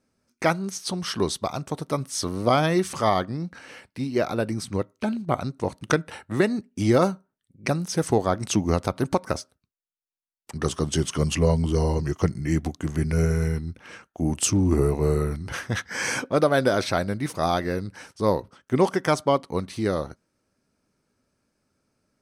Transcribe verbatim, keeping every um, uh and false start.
ganz zum Schluss beantwortet dann zwei Fragen, die ihr allerdings nur dann beantworten könnt, wenn ihr ganz hervorragend zugehört habt im Podcast. Und das Ganze jetzt ganz langsam, ihr könnt ein E-Book gewinnen, gut zuhören. Und am Ende erscheinen die Fragen. So, genug gekaspert und hier